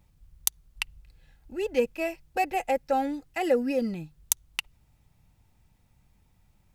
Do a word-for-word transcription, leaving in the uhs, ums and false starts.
wuiɖekɛ kpeɖe etɔ̃ ŋu ele wuiene.